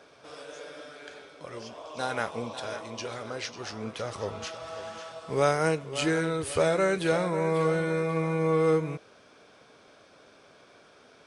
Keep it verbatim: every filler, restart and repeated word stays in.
نه نه اون تا اینجا همش باش اون تا خاموش و عجل فرجهم